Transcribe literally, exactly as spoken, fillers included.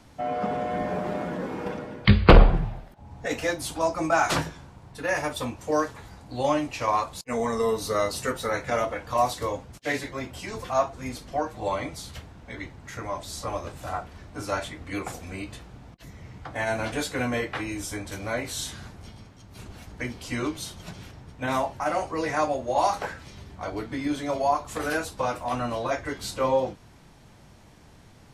Hey kids, welcome back. Today I have some pork loin chops. You know, one of those uh, strips that I cut up at Costco. Basically cube up these pork loins, maybe trim off some of the fat. This is actually beautiful meat. And I'm just going to make these into nice big cubes. Now, I don't really have a wok. I would be using a wok for this, but on an electric stove,